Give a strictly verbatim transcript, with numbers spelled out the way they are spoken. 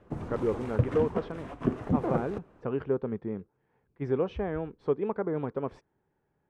מכבי אוהבים להגיד לאורך השנים, אבל צריך להיות אמיתיים. כי זה לא שהיום, זאת אומרת, אם מכבי היום הייתה מפסידה